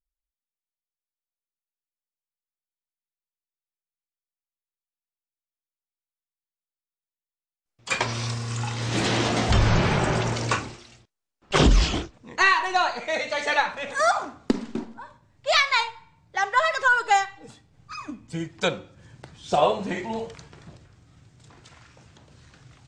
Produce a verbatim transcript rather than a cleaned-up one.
À đây rồi, cho anh xem nào. Ừ. Cái anh này làm rớt hết cả thôi rồi kìa. Thiệt tình, sợ không thiệt luôn.